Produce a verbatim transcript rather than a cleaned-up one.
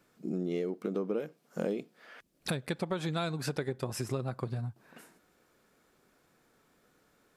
nie je úplne dobré, hej. Hej, keď to beží na Linuxe, tak je to asi zle nakodené.